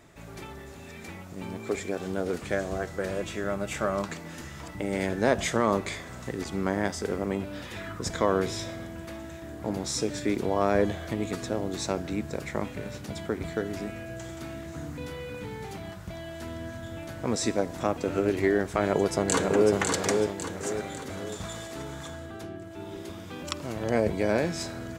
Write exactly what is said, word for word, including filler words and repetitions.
And of course you got another Cadillac badge here on the trunk. And that trunk is massive. I mean, this car is almost six feet wide, and you can tell just how deep that trunk is. That's pretty crazy. I'm gonna see if I can pop the hood here and find out what's under the hood. Alright guys,